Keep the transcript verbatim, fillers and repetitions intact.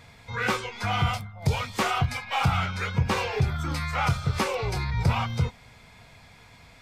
Rhythm rhyme, one time to mind, rhythm roll, two times to go.